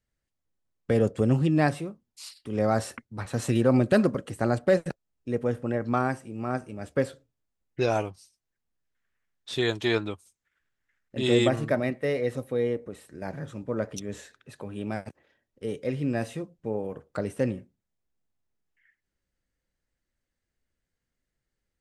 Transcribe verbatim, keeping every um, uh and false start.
Pero tú en un gimnasio, tú le vas, vas a seguir aumentando porque están las pesas y le puedes poner más y más y más peso. Claro, sí, entiendo. Entonces, Y básicamente, eso fue pues la razón por la que yo es- escogí más eh, el gimnasio por calistenia.